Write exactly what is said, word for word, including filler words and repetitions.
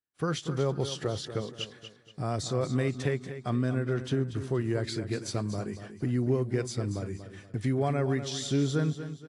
first available stress coach. Uh, so it may take a minute or two before you actually get somebody, but you will get somebody. If you want to reach Susan,